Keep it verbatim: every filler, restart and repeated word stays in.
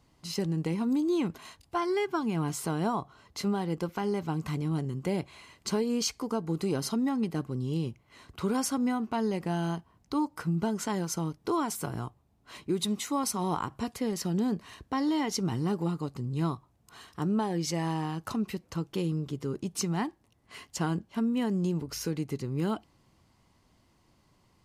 주셨는데 현미님 빨래방에 왔어요. 주말에도 빨래방 다녀왔는데 저희 식구가 모두 여섯 명이다 보니 돌아서면 빨래가 또 금방 쌓여서 또 왔어요. 요즘 추워서 아파트에서는 빨래하지 말라고 하거든요. 안마의자, 컴퓨터 게임기도 있지만 전 현미 언니 목소리 들으며